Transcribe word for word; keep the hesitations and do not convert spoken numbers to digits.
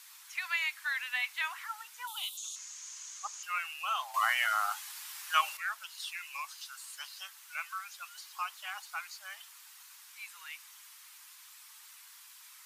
Two-man crew today. Joe, how are we doing? I'm doing well. I, uh, you know, we're the two most efficient members of this podcast, I would say. Easily.